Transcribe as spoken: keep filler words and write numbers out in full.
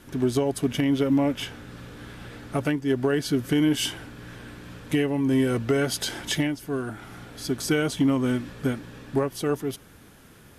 the results would change that much. I think the abrasive finish gave them the uh, best chance for success, you know, that, that rough surface.